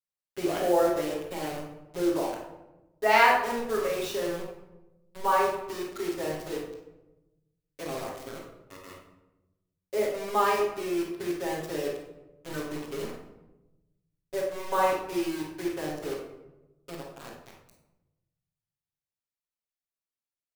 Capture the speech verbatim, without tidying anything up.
before they can move on. That information might be presented in a lecture. It might be presented in a reading. It might be presented in a podcast.